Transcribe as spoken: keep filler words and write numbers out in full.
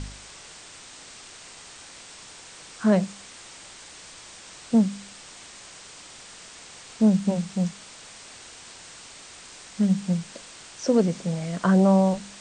はい。うん。うん、うん、うん。うん、うん。そうですね。あの、